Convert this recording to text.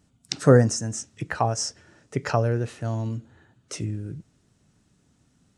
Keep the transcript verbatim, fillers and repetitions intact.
For instance, it costs to color the film, to